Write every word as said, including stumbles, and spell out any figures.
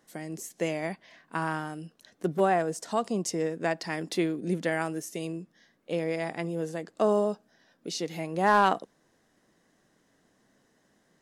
friends there. Um, the boy I was talking to that time too lived around the same area, and he was like, oh, we should hang out.